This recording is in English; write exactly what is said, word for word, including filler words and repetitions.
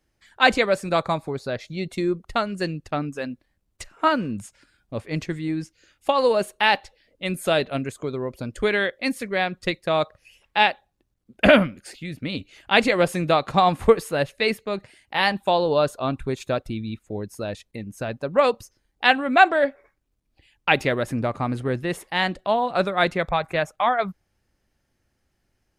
itrwrestling.com forward slash YouTube. Tons and tons and tons of interviews. Follow us at inside underscore the ropes on Twitter, Instagram, TikTok, at excuse me, itrwrestling.com forward slash Facebook, and follow us on twitch.tv forward slash inside the ropes. And remember, I T R wrestling dot com is where this and all other I T R podcasts are available.